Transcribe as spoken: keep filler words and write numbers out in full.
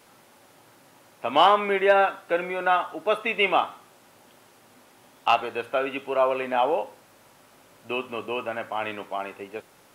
તમામ મીડિયા કર્મીઓના ઉપસ્થિતિમાં આપે દસ્તાવેજી પુરાવા લઈને આવો, દૂધનું દૂધ અને પાણીનું પાણી થઈ જશે.